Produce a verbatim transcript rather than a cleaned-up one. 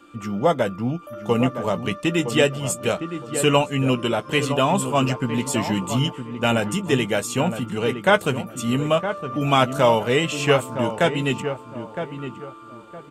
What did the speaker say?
du Ouagadougou, connu pour abriter des djihadistes. Selon une note de la présidence rendue publique ce jeudi, dans la dite délégation figuraient quatre victimes, Oumar Traoré, chef de cabinet du